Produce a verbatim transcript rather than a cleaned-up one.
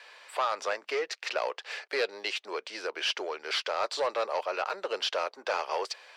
Fahn sein Geld klaut, werden nicht nur dieser bestohlene Staat, sondern auch alle anderen Staaten daraus